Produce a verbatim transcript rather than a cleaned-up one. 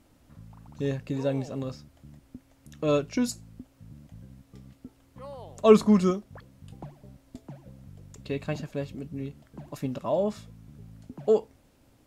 Nee, okay, die sagen nichts anderes. Äh, tschüss. Alles Gute. Okay, kann ich ja vielleicht mit auf ihn drauf? Oh.